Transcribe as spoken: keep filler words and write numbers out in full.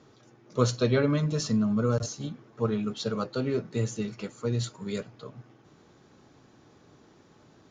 Posteriormente se nombró así por el observatorio desde el que fue descubierto.